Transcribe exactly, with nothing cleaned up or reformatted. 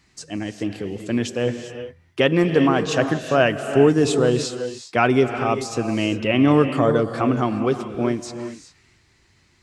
and I think he will finish there. Getting into my checkered flag for this race, got to give props to the man, Daniel Ricciardo, coming home with points.